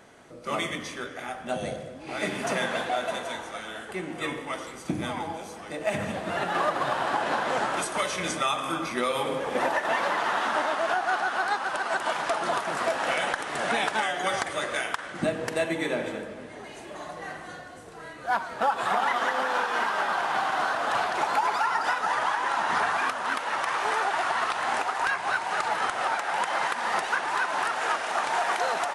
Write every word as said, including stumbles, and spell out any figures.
Don't even cheer at Nothing. all. Not even ten, not ten seconds later. Give, no give. questions to him. And just like, this question is not for Joe. Okay? Questions like that. that. That'd be good, actually.